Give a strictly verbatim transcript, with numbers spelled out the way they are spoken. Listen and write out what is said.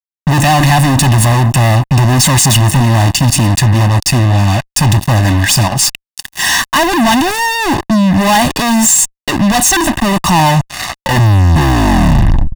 without having to devote the, the resources within your I T team to be able to uh, to deploy them yourselves. I would wonder what is what's sort of the protocol